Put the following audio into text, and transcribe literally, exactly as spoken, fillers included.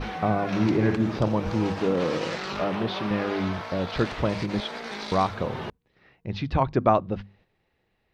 Um, we interviewed someone who was a, a missionary, a church planting missionary in Morocco, and she talked about the